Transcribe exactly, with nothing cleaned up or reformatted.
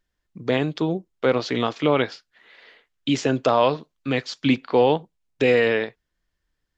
Ventu, pero sin las flores. Y sentados me explicó de